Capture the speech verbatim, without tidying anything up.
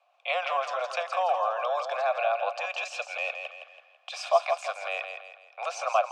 Android's gonna take over, no one's gonna have an Apple. Dude, just submit. Just fucking submit. And listen to my